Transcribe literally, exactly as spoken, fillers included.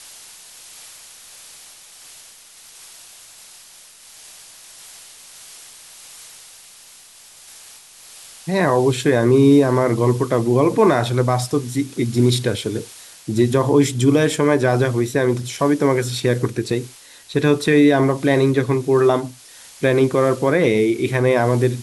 হ্যাঁ, অবশ্যই। আমি আমার গল্পটা, গল্প না আসলে, বাস্তব জি- এই জিনিসটা আসলে, যে যখন ওই জুলাইয়ের সময় যা যা হয়েছে আমি তো সবই তোমার কাছে শেয়ার করতে চাই। সেটা হচ্ছে এই আমরা প্ল্যানিং যখন করলাম, প্ল্যানিং করার পরে এই- এখানে আমাদের